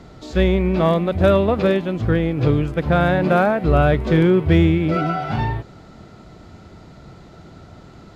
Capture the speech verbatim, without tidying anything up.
Seen on the television screen, who's the kind I'd like to be.